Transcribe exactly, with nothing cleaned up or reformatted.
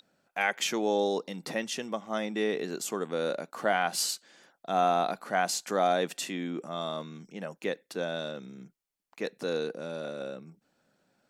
actual intention behind it? Is it sort of a, a crass, uh, a crass drive to, um, you know, get um, get the um,